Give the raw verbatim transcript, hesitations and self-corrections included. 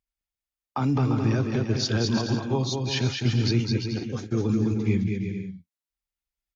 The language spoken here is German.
Andere Werke desselben Autors beschäftigen sich mit aufführenden Themen.